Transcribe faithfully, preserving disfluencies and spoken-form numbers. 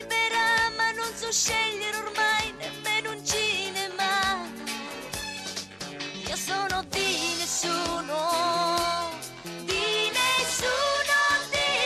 libera, ma non so scegliere ormai nemmeno un cinema. Io sono di nessuno.